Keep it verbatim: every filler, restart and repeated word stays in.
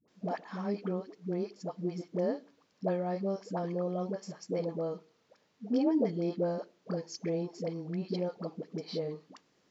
but high growth rates of visitor arrivals are no longer sustainable, given the labor constraints and regional competition.